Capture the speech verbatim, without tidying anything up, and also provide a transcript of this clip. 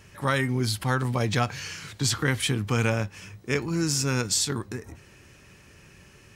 Writing was part of my job description, but uh, it was uh, sur